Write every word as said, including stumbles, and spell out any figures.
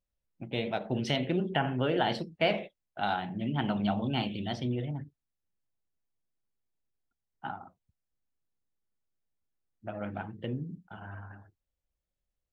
Ok, và cùng xem cái bức tranh với lãi suất kép à, những hành động nhỏ mỗi ngày thì nó sẽ như thế nào. À, đâu rồi bảng tính à,